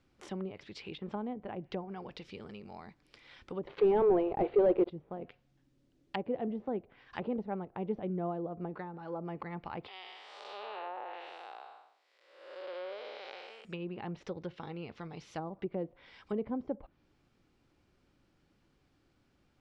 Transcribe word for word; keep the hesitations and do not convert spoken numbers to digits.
so many expectations on it that I don't know what to feel anymore. But with family, I feel like it's just like, I could, I'm just like, I can't describe, I'm like, I just, I know I love my grandma, I love my grandpa. I can't. Maybe I'm still defining it for myself, because when it comes to